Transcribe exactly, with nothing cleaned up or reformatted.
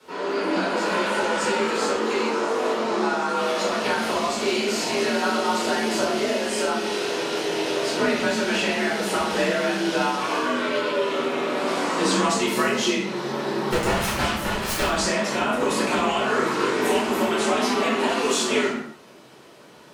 Pretty impressive machinery at the front there, and um, this Rusty Friendship. Sky Sands car, of course, the car owner of Ford Performance Racing and Paddle Steering.